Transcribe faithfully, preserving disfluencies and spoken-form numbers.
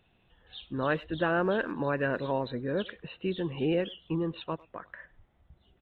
Neist de dame mei de rôze jurk stiet in hear yn in swart pak.